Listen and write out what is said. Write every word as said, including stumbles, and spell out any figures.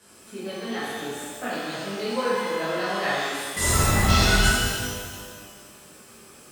Fidel Velázquez para Imagen del Golfo, Laura Morales.